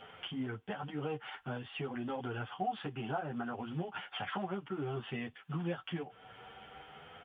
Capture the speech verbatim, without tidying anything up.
qui euh, perdurait euh, sur le nord de la France, et bien là, malheureusement, ça change un peu. Hein. C'est l'ouverture